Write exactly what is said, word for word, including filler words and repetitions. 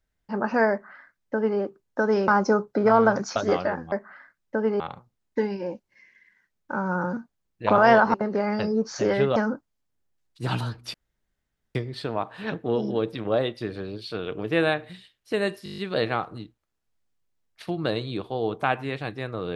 什么事儿都得都得啊，就比较冷啊，气这样，都得啊，对，嗯，国外的话跟别人一起挺比较冷静，是吗？我我我也确实是，我现在现在基本上你出门以后，大街上见到的。